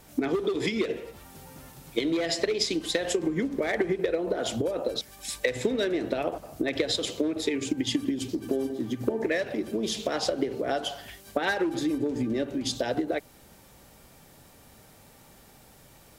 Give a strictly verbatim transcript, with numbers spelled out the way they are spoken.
Na rodovia M S trezentos e cinquenta e sete sobre o Rio Pardo e Ribeirão das Botas, é fundamental, né, que essas pontes sejam substituídas por pontes de concreto e com espaços adequados para o desenvolvimento do Estado e da